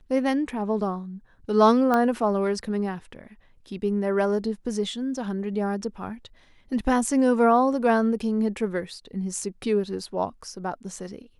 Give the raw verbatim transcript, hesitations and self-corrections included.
They then travelled on, the long line of followers coming after, keeping their relative positions a hundred yards apart, and passing over all the ground the king had traversed in his circuitous walks about the city.